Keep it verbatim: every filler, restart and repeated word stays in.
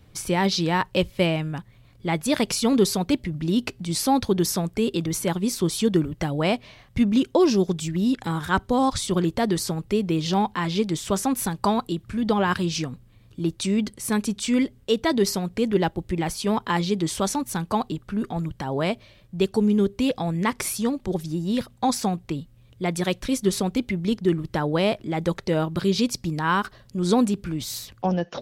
C A G A F M. La direction de santé publique du Centre de santé et de services sociaux de l'Outaouais publie aujourd'hui un rapport sur l'état de santé des gens âgés de soixante-cinq ans et plus dans la région. L'étude s'intitule « État de santé de la population âgée de soixante-cinq ans et plus en Outaouais, des communautés en action pour vieillir en santé ». La directrice de santé publique de l'Outaouais, la docteure Brigitte Pinard, nous en dit plus. On a